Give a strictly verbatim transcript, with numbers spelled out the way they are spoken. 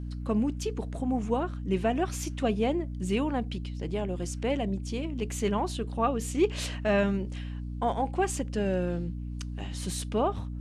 comme outil pour promouvoir les valeurs citoyennes et olympiques, c'est-à-dire le respect, l'amitié, l'excellence, je crois aussi. Euh, en, en quoi cette, euh, ce sport